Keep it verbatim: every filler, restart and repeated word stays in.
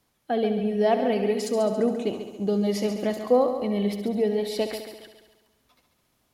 Al enviudar regresó a Brooklyn, donde se enfrascó en el estudio de Shakespeare.